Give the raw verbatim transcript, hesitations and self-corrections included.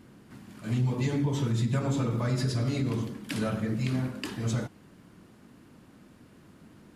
Al mismo tiempo, solicitamos a los países amigos de la Argentina que nos acompañen